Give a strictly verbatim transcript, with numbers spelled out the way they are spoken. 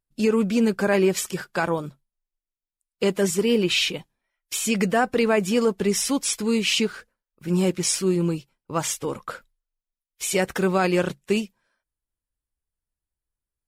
и рубины королевских корон. Это зрелище всегда приводило присутствующих в неописуемый восторг. Все открывали рты,